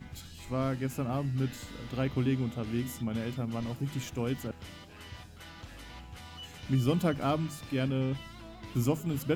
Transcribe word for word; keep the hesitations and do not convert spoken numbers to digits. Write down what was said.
Ich war gestern Abend mit drei Kollegen unterwegs. Meine Eltern waren auch richtig stolz. Mich Sonntagabend gerne besoffen ins Bett